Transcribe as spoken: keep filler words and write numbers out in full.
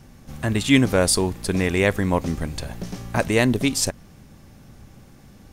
and is universal to nearly every modern printer. At the end of each section,